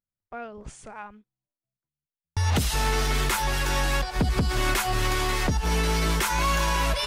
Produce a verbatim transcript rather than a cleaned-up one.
Well, Sam.